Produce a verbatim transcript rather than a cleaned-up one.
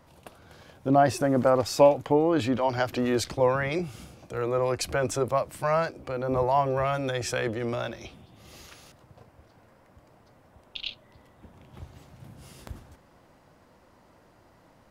The nice thing about a salt pool is you don't have to use chlorine. They're a little expensive up front, but in the long run, they save you money.